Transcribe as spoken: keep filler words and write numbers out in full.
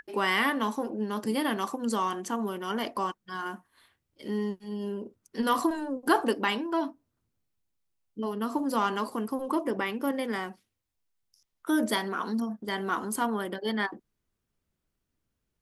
quá, nó không, nó thứ nhất là nó không giòn, xong rồi nó lại còn à, ừm, nó không gấp được bánh cơ. Rồi nó không giòn, nó còn không gấp được bánh cơ, nên là cứ dàn mỏng thôi, dàn mỏng xong rồi được, nên là